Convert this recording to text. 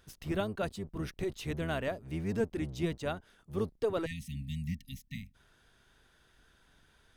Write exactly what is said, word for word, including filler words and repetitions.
स्थिरांकाची पृष्ठे छेदणाऱ्या विविध त्रिज्येच्या वृत्तवलयासंबंधित असते.